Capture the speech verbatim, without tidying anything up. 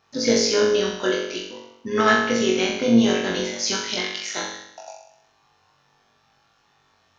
asociación ni un colectivo. No hay presidente ni organización jerarquizada.